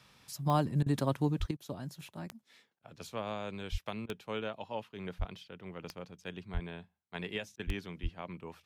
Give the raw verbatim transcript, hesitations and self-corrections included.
mal in den Literaturbetrieb so einzusteigen? Ja, das war eine spannende, tolle, auch aufregende Veranstaltung, weil das war tatsächlich meine, meine erste Lesung, die ich haben durfte.